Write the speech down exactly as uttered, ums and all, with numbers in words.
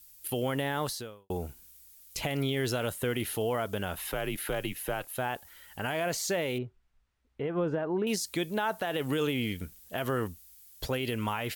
thirty-four now, so ten years out of thirty-four, I've been a fatty, fatty, fat, fat. And I gotta say, it was at least good. Not that it really ever played in my